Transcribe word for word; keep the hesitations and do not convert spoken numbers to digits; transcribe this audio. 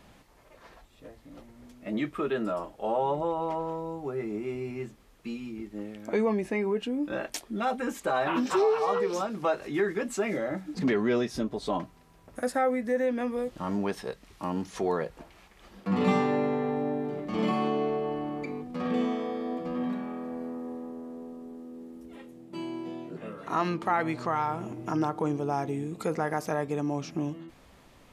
Checking. And you put in the always be there. Oh, you want me to sing it with you? Uh, not this time. I'll do one, but you're a good singer. It's gonna be a really simple song. That's how we did it, remember? I'm with it. I'm for it. I'm probably cry. I'm not going to even lie to you, because like I said, I get emotional.